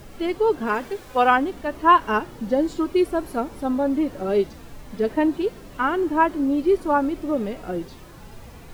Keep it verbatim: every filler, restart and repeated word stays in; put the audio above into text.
तेगो घाट पौराणिक कथा आ जनश्रुति सबसँ संबंधित अछि, जखन कि आन घाट निजी स्वामित्व में अछि।